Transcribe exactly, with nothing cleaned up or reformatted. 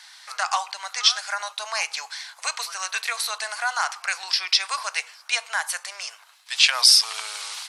та автоматичних гранатометів. Випустили до трьох сотень гранат, приглушуючи виходи п'ятнадцяти мін. Під час